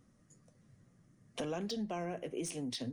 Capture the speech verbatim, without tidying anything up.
The London Borough of Islington